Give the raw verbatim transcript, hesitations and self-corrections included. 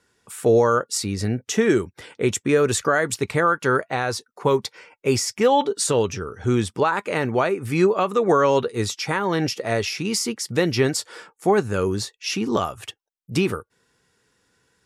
for season two. H B O describes the character as, quote, a skilled soldier whose black and white view of the world is challenged as she seeks vengeance for those she loved. Deaver.